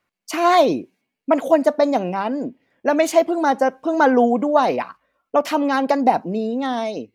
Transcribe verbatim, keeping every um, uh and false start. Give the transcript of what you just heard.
ใช่มันควรจะเป็นอย่างนั้นแล้วไม่ใช่เพิ่งมาจะเพิ่งมารู้ด้วยอะเราทำงานกันแบบนี้ไง